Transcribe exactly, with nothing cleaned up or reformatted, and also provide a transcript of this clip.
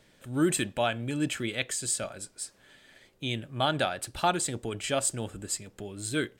routed by military exercises in Mandai. It's a part of Singapore just north of the Singapore Zoo.